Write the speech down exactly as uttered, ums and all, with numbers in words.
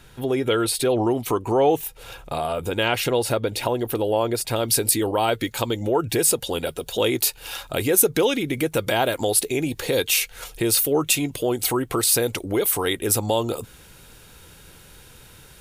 There's still room for growth. Uh, the Nationals have been telling him for the longest time since he arrived, becoming more disciplined at the plate. Uh, he has the ability to get the bat at most any pitch. His fourteen point three percent whiff rate is among